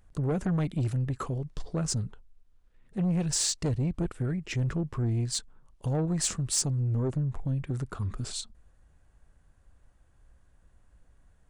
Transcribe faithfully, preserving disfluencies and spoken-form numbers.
The weather might even be called pleasant, and we had a steady but very gentle breeze, always from some northern point of the compass.